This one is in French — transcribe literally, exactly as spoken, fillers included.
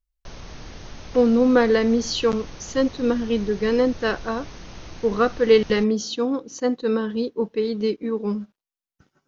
On nomma la mission Sainte-Marie de Ganentaha pour rappeler la mission Sainte-Marie au pays des Hurons.